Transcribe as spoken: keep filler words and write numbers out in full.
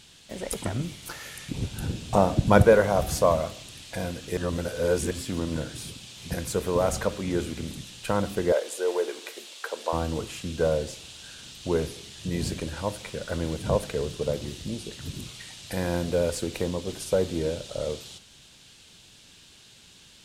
Ez egyetem. Uh, my better half, Sarah, and I'm an emergency room nurse. And so for the last couple of years, we've been trying to figure out, is there a way that we could combine what she does with music and healthcare? I mean, with healthcare, with what I do with music. And uh, so we came up with this idea of